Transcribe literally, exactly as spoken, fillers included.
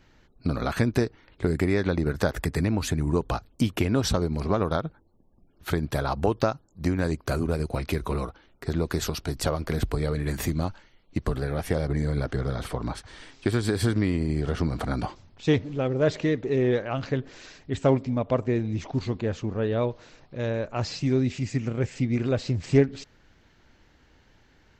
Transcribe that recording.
No, no, la gente lo que quería es la libertad que tenemos en Europa y que no sabemos valorar frente a la bota de una dictadura de cualquier color, que es lo que sospechaban que les podía venir encima y por desgracia ha venido en la peor de las formas. Y ese es, ese es mi resumen, Fernando. Sí, la verdad es que, eh, Ángel, esta última parte del discurso que has subrayado, eh, ha sido difícil recibirla sin cierto...